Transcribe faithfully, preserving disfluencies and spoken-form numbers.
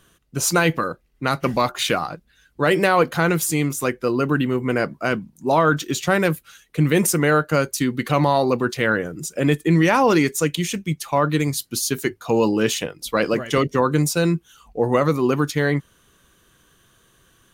the sniper, not the buckshot. Right now, it kind of seems like the liberty movement at, at large is trying to convince America to become all libertarians. And it, in reality, it's like you should be targeting specific coalitions, right? Like right. Jo Jorgensen or whoever the libertarian